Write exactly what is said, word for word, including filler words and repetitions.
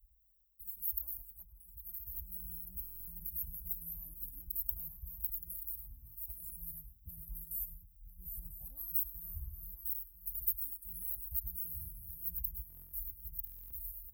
Ουσιαστικά όταν ένα πλοίο πια φτάνει να μην μπορεί να χρησιμοποιηθεί άλλο, γίνεται σκράπα, άρα πουλιέται σαν παλαιοσίδερα, να το πω έτσι. Λοιπόν, όλα αυτά, ξέρεις, αυτή η ιστορία με τα πλοία αντικατοπτρίζει